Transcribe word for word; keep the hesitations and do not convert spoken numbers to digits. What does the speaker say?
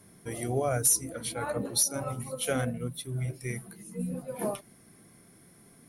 Yowasi ashaka gusana igicaniro cy'Uwiteka